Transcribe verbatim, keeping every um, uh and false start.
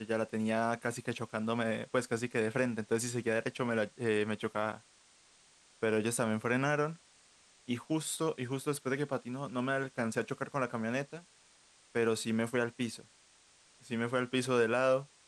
Yo ya la tenía casi que chocándome, pues casi que de frente. Entonces si seguía derecho me, la, eh, me chocaba. Pero ellos también frenaron. Y justo, y justo después de que patinó, no me alcancé a chocar con la camioneta, pero sí me fui al piso. Sí me fui al piso de lado.